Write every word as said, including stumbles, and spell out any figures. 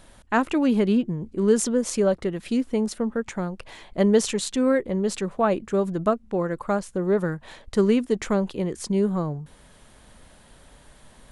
After we had eaten, Elizabeth selected a few things from her trunk, and Mister Stewart and Mister White drove the buckboard across the river to leave the trunk in its new home.